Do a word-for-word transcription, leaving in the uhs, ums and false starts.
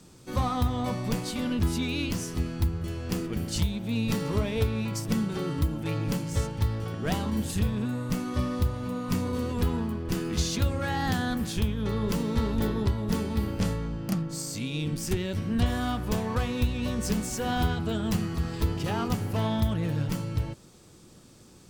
Opportunities for T V breaks, the movies round two, sure and true. Seems it never rains in Southern California.